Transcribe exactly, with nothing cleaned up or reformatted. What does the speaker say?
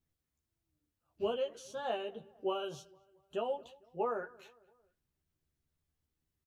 What it said was, don't work.